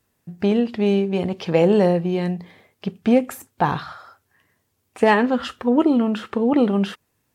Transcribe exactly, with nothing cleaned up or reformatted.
Bild wie, wie eine Quelle, wie ein Gebirgsbach, der einfach sprudelt und sprudelt und sprudelt.